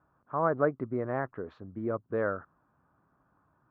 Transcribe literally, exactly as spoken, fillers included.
How I'd like to be an actress and be up there.